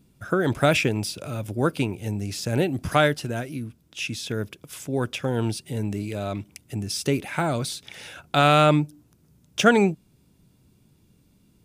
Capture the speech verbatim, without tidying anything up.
her impressions of working in the Senate, and prior to that, you she served four terms in the um, in the State House. Um, turning